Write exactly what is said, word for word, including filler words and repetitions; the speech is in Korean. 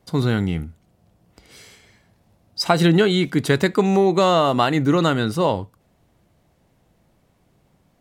손소영님. 사실은요, 이 그 재택근무가 많이 늘어나면서